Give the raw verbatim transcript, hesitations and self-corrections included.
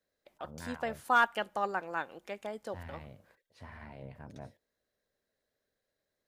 เอาที่ไปฟาดกันตอนหลังๆใกล้ๆจบใช่เนาะใช่ครับแบบ